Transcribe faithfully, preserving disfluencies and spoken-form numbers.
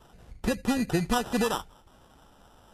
태풍 공파수보다